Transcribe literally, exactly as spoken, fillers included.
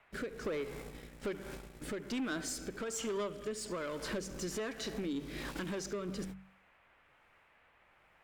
quickly, for, for Demas, because he loved this world, has deserted me and has gone to